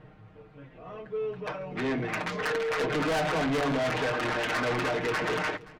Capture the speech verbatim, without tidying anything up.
Yeah, man. Well, congrats on Yale, man. I know we gotta get to this.